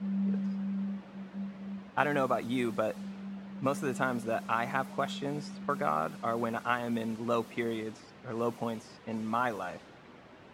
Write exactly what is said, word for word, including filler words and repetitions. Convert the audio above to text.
I don't know about you, but most of the times that I have questions for God are when I am in low periods or low points in my life.